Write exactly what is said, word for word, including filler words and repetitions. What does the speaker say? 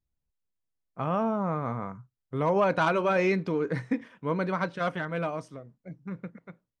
اه اللي هو تعالوا بقى ايه انتوا المهمة دي ما حدش عارف يعملها اصلا.